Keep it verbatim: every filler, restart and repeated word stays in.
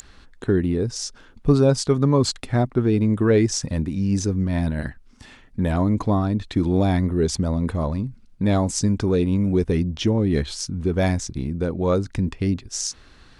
courteous, possessed of the most captivating grace and ease of manner, now inclined to languorous melancholy, now scintillating with a joyous vivacity that was contagious.